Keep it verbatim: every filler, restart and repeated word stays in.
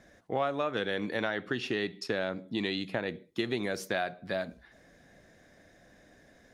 Well, I love it, and and I appreciate uh, you know you kind of giving us that that